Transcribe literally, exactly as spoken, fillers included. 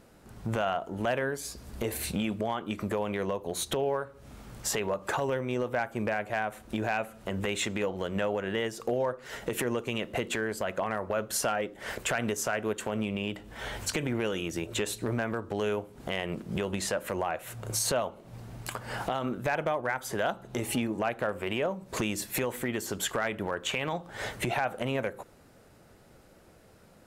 The letters, if you want, you can go in your local store, say what color Miele vacuum bag have you have, and they should be able to know what it is. Or if you're looking at pictures like on our website, trying to decide which one you need, it's gonna be really easy. Just remember blue and you'll be set for life. So um, that about wraps it up. If you like our video, please feel free to subscribe to our channel. If you have any other questions,